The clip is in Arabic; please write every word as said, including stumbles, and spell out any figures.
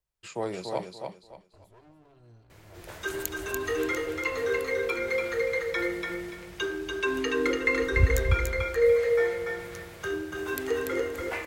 شوية صح؟